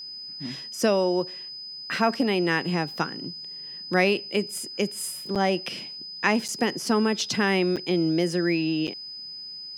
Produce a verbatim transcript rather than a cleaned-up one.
Mm-hmm. So how can I not have fun? Right? It's it's like I've spent so much time in misery